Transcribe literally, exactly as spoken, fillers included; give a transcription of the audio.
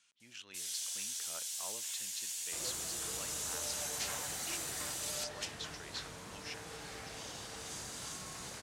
Usually his clean-cut, olive-tinted face was in a light mask, the slightest trace of emotion.